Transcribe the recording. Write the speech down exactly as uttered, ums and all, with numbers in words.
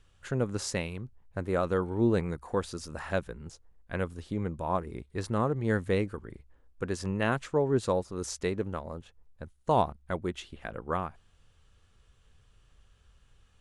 of the same, and the other ruling the courses of the heavens and of the human body, is not a mere vagary, but is a natural result of the state of knowledge and thought at which he had arrived.